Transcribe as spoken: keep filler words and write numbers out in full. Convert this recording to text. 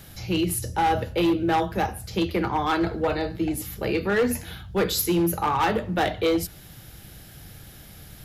taste of a milk that's taken on one of these flavors, which seems odd, but is